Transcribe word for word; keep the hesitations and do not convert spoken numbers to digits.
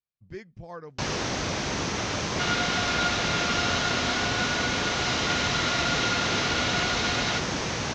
big part of